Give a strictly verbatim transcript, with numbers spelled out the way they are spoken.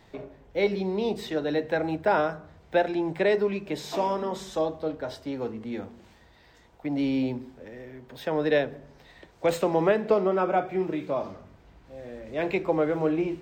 è l'inizio dell'eternità per gli increduli che sono sotto il castigo di Dio. Quindi eh, possiamo dire, questo momento non avrà più un ritorno. Eh, e anche come abbiamo lì